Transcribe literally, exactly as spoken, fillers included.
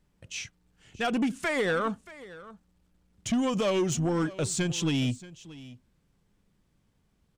Now, to be fair, two of those were essentially